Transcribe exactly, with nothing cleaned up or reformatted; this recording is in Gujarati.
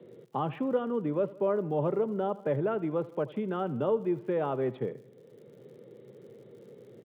આશુરાનો દિવસ પણ મોહર્રમના પહેલા દિવસ પછીના નવ દિવસે આવે છે.